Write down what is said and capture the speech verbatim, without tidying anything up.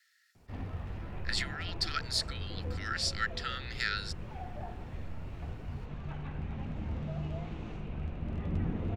As you were all taught in school, of course, our tongue has